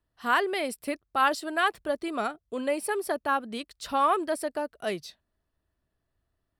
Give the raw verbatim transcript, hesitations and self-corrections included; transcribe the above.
हालमे स्थित पार्श्वनाथ प्रतिमा उन्नैसम शताब्दीक छअम दशकक अछि।